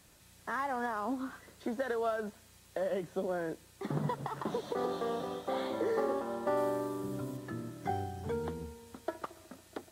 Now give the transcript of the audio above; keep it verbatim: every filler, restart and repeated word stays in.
I don't know. She said it was excellent.